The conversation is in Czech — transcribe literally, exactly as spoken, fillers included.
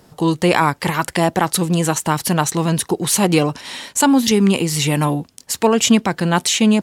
fakulty a krátké pracovní zastávce na Slovensku usadil. Samozřejmě i s ženou. Společně pak nadšeně